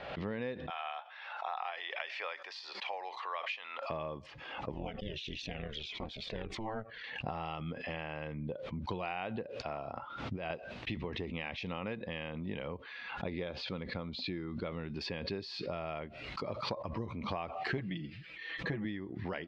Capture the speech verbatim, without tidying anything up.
in it. Uh, I, I feel like this is a total corruption of of what E S G standards are supposed to stand for, um, and I'm glad uh, that people are taking action on it. And you know, I guess when it comes to Governor DeSantis, uh, a, cl- a broken clock could be could be right.